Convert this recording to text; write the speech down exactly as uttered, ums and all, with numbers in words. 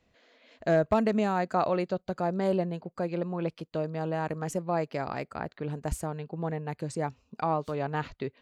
Pandemia-aika oli totta kai meille niin kuin kaikille muillekin toimijoille äärimmäisen vaikea aika, että kyllähän tässä on niin kuin monennäköisiä aaltoja nähty,